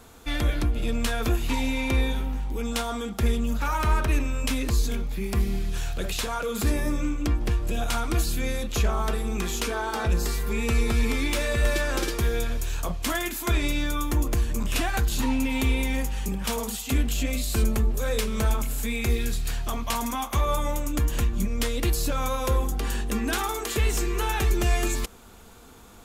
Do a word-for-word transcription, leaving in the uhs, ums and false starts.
You're never here. When I'm in pain, you hide and disappear, like shadows in the atmosphere, charting the stratosphere. Yeah, yeah. I prayed for you and kept you near, in hopes you'd chase away my fears. I'm on my own, you made it so, and now I'm chasing nightmares.